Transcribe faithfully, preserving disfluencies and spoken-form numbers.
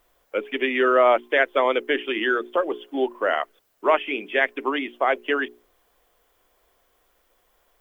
Let's give you your uh, stats on officially here. Let's start with Schoolcraft. Rushing, Jack DeVries, five carries,